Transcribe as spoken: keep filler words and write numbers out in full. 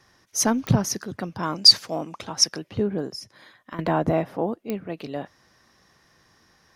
Some classical compounds form classical plurals and are therefore irregular.